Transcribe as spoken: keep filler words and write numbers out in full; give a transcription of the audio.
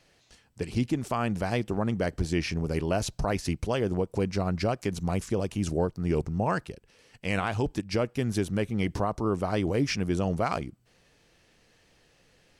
that he can find value at the running back position with a less pricey player than what Quinshon Judkins might feel like he's worth in the open market. And I hope that Judkins is making a proper evaluation of his own value.